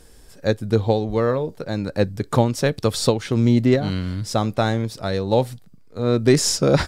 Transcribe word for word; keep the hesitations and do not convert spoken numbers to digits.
at the whole world and at the concept of social media. Mm. Sometimes I love uh, this uh,